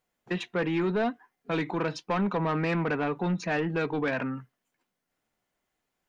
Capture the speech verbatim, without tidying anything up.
mateix període que li correspon com a membre del Consell de Govern.